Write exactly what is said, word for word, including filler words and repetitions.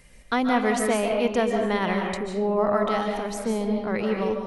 I never say it doesn't matter to war or death or sin or evil.